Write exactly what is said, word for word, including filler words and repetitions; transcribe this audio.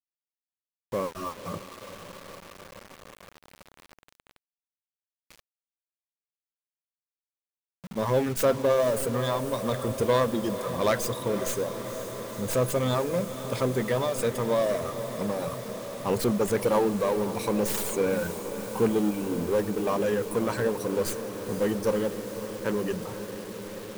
ف... ما هو من ساعة بقى ثانوية عامة أنا كنت لعبي جدا على عكسك خالص يعني. من ساعة ثانوية عامة دخلت الجامعة ساعتها بقى أنا على طول بذاكر أول بأول، بخلص آه، كل الواجب اللي عليا، كل حاجة بخلصها وبجيب درجات حلوة جدا.